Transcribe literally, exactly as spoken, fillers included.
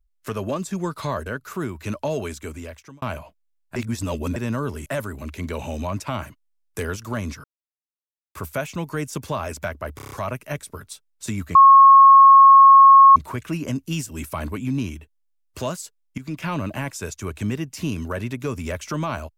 For the ones who work hard, our crew can always go the extra mile. Because no one in early, everyone can go home on time. There's Grainger. Professional-grade supplies backed by product experts, so you can quickly and easily find what you need. Plus, you can count on access to a committed team ready to go the extra mile